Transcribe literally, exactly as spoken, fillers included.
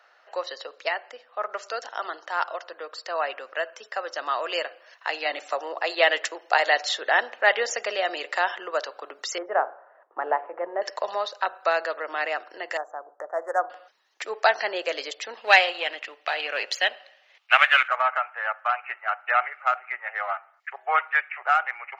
Lakkoofsa Itoophiyaatti hordoftoota amantaa Ortodoksii Tawaahidoo biratti kabajamaa ooleera. Ayyaaneffamuu ayyaana cuuphaa ilaalchisuudhaan raadiyoo sagalee Ameerikaa luba tokko dubbisee jira. Mallaaka Gannat Qomoos Abbaa Gabra Maariyaam Nagaasaa Guddataa jedhamu. Cuuphaan kan eegale jechuun waa'ee ayyaana cuuphaa yeroo ibsan. Nama jalqabaa kan ta'e abbaan keenya Addaamiif haati keenya Hewaan cubboo hojjechuudhaan